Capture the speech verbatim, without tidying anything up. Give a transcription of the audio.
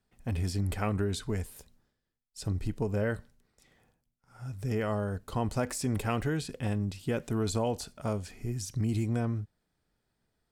and his encounters with some people there. Uh, they are complex encounters, and yet the result of his meeting them